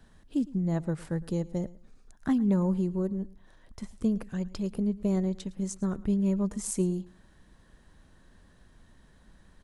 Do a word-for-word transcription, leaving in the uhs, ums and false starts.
He'd never forgive it. I know he wouldn't. To think I'd taken advantage of his not being able to see.